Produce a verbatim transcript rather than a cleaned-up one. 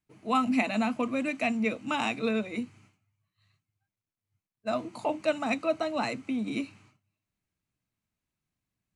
วางแผนอนาคตไว้ด้วยกันเยอะมากเลยแล้วคบกันมาก็ตั้งหลายปี